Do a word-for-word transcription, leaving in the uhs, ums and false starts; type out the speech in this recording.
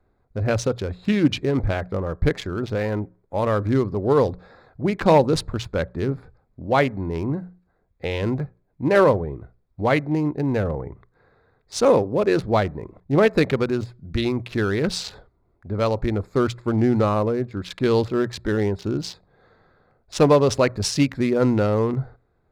that has such a huge impact on our pictures and on our view of the world. We call this perspective widening and narrowing. Widening and narrowing. So, what is widening? You might think of it as being curious, developing a thirst for new knowledge or skills or experiences. Some of us like to seek the unknown.